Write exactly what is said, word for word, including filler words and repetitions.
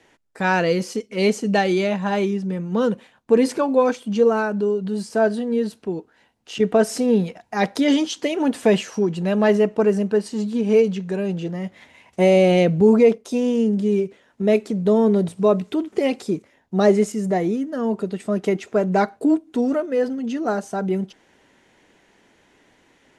Cara, esse, esse daí é raiz mesmo. Mano, por isso que eu gosto de lá do, dos Estados Unidos, pô. Tipo assim, aqui a gente tem muito fast food, né? Mas é, por exemplo, esses de rede grande, né? É, Burger King, McDonald's, Bob, tudo tem aqui. Mas esses daí, não, o que eu tô te falando que é tipo, é da cultura mesmo de lá, sabe?